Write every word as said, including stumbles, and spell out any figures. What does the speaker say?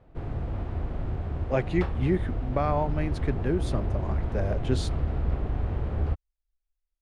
Like you, you by all means could do something like that. Just